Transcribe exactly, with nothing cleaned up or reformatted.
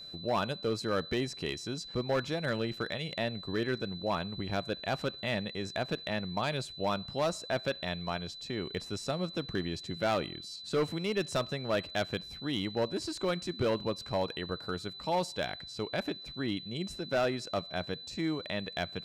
one. Those are our base cases, but more generally, for any n greater than one, we have that f at n is f at n minus one plus f at n minus two. It's the sum of the previous two values. So if we needed something like f at three, well, this is going to build what's called a recursive call stack. So f at three needs the values of f at two and f at